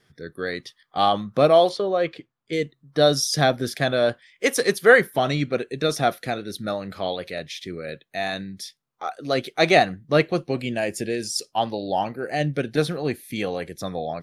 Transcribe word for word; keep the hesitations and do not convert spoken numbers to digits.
They're great. Um, but also like it does have this kind of it's it's very funny, but it does have kind of this melancholic edge to it. And uh, like again, like with Boogie Nights, it is on the longer end, but it doesn't really feel like it's on the long